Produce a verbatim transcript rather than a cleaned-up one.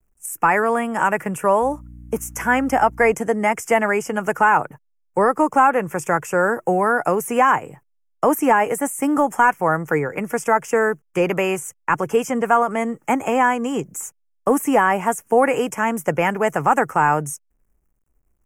Spiraling out of control? It's time to upgrade to the next generation of the cloud, Oracle Cloud Infrastructure, or O C I. O C I is a single platform for your infrastructure, database, application development, and A I needs. O C I has four to eight times the bandwidth of other clouds,